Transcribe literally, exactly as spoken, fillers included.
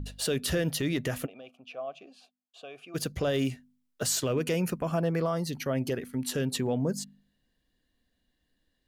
So turn two, you're definitely making charges. So if you were to play a slower game for behind enemy lines and try and get it from turn two onwards,